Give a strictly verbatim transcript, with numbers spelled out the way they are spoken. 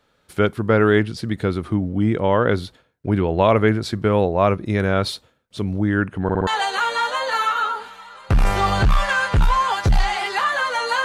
fit for better agency because of who we are. As we do a lot of agency bill, a lot of E and S, some weird commercial.